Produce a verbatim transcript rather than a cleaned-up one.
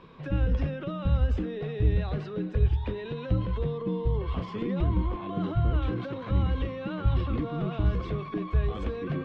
تاج راسي عزوتي في كل الظروف يما هذا الغالي يا احمد شوف تيسر